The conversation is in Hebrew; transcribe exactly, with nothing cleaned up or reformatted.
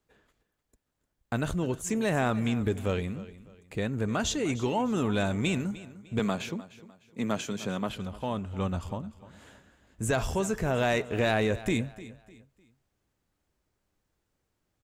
אנחנו רוצים להאמין בדברים, כן? ומה שיגרום לנו להאמין במשהו, אם משהו שמשהו נכון, לא נכון, זה החוזק הראייתי